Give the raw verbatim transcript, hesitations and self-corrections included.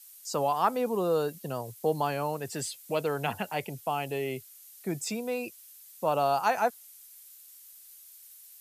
So I'm able to, you know, hold my own. It's just whether or not I can find a good teammate. But uh, I, I've